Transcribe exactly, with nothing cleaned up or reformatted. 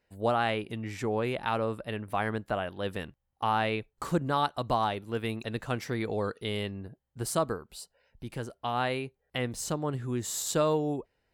what I enjoy out of an environment that I live in. I could not abide living in the country or in the suburbs because I am someone who is so